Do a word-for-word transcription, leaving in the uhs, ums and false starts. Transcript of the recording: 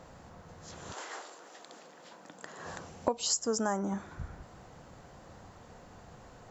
общество знания